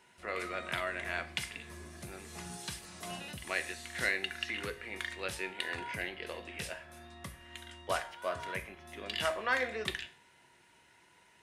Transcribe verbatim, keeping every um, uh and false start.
probably about an hour and a half. And then might just try and see what paint's left in here and try and get all the uh, black spots that I can do on top. I'm not gonna do the